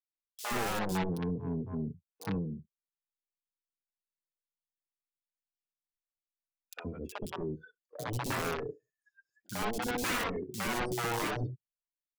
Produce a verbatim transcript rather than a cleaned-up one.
うんうんうんうんうん。なんかちょっと、マジで、マジで、